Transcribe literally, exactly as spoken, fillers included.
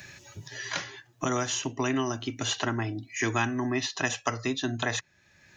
Però és suplent a l'equip extremeny, jugant només tres partits en tres campionats.